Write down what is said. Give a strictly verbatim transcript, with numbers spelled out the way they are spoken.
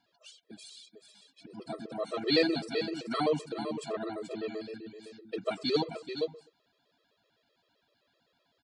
va a estar bien, está bien, entrenamos, tenemos a ganar el partido, partido.